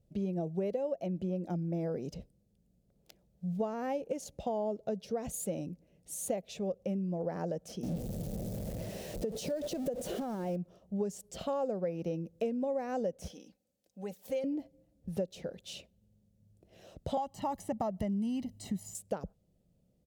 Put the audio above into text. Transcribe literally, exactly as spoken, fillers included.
being a widow and being unmarried. Why is Paul addressing sexual immorality? The church of the time was tolerating immorality within the church. Paul talks about the need to stop.